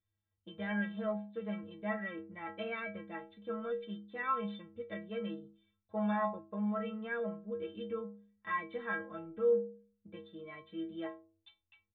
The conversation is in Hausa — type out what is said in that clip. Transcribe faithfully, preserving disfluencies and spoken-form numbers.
idan Hill Student Idanre na ɗaya daga cikin mafi kyawun shimfiɗar yanayi kuma babban wurin yawon buɗe ido a jihar Ondo da ke Najeriya.